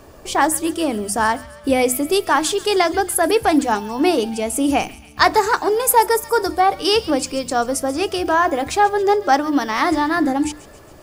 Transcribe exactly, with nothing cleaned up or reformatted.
शास्त्री के अनुसार यह स्थिति काशी के लगभग सभी पंचांगों में एक जैसी है। अतः उन्नीस अगस्त को दोपहर एक बज के चौबीस बजे के बाद रक्षाबंधन पर्व मनाया जाना धर्म